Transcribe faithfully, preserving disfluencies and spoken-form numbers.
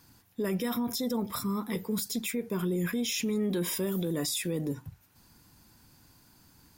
La garantie d'emprunt est constituée par les riches mines de fer de la Suède.